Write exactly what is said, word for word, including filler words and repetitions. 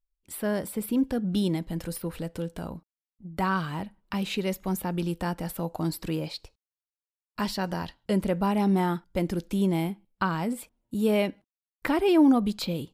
să se simtă bine pentru sufletul tău, dar ai și responsabilitatea să o construiești. Așadar, întrebarea mea pentru tine azi e: care e un obicei